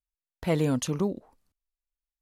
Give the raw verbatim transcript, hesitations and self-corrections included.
Palæontolog